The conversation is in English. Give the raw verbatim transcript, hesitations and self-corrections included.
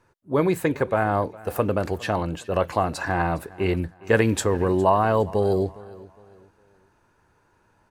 When we think about the fundamental challenge that our clients have in getting to a reliable